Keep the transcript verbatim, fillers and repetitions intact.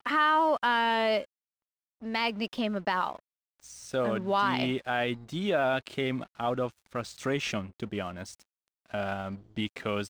how uh, Magnet came about. So and why? The idea came out of frustration, to be honest, um, because